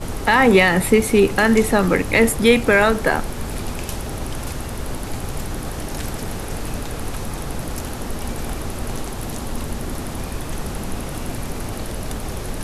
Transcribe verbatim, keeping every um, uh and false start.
Ah, ya, sí, sí, Andy Samberg. Es Jay Peralta.